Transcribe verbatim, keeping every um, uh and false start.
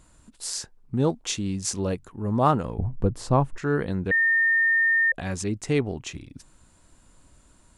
milk cheese like Romano, but softer and as a table cheese.